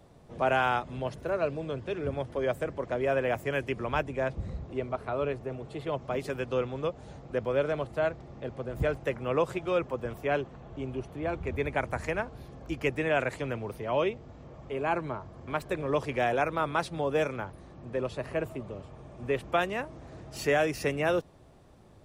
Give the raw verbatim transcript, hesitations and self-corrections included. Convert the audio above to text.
para mostrar al mundo entero, y lo hemos podido hacer porque había delegaciones diplomáticas y embajadores de muchísimos países de todo el mundo, de poder demostrar el potencial tecnológico, el potencial industrial que tiene Cartagena y que tiene la región de Murcia. Hoy, el arma más tecnológica, el arma más moderna de los ejércitos de España se ha diseñado